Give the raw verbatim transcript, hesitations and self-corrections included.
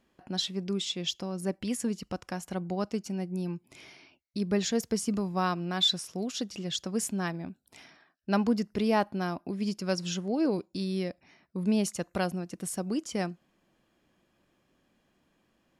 наши ведущие, что записывайте подкаст, работайте над ним. И большое спасибо вам, наши слушатели, что вы с нами. Нам будет приятно увидеть вас вживую и вместе отпраздновать это событие.